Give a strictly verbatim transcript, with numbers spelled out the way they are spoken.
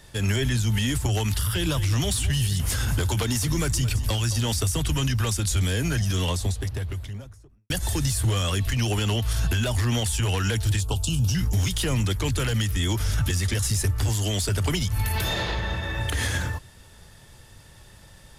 Annuel Les Oubliés, forum très largement suivi. La compagnie Zygomatic en résidence à Saint-Aubin-du-Plain cette semaine. Elle y donnera son spectacle Climax mercredi soir. Et puis nous reviendrons largement sur l'actualité sportive du week-end. Quant à la météo, les éclaircies s'imposeront cet après-midi.